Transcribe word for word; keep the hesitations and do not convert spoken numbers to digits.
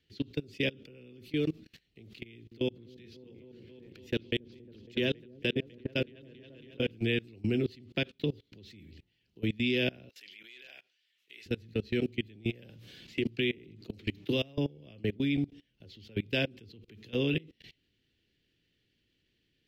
sustancial para la región, en que todo proceso, especialmente industrial, va a tener los menos impactos posibles. Hoy día se libera esa situación que tenía siempre conflictuado a Mehuín, a sus habitantes, a sus pescadores,